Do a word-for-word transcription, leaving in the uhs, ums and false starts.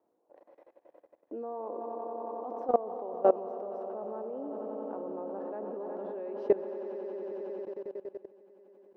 No, oco bol veľmi z toho sklamaný, ale ma zachránilo to, že išiel